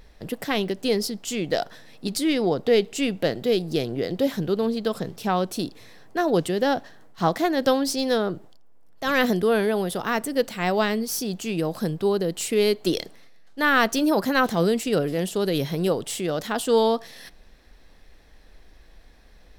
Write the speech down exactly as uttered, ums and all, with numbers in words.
去看一个电视剧的，以至于我对剧本、对演员、对很多东西都很挑剔。那我觉得好看的东西呢，当然很多人认为说啊，这个台湾戏剧有很多的缺点。那今天我看到讨论区有人说的也很有趣哦，他说